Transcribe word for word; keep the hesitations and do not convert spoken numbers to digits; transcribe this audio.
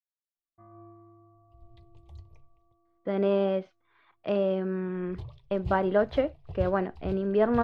Tenés em, en Bariloche, que bueno, en invierno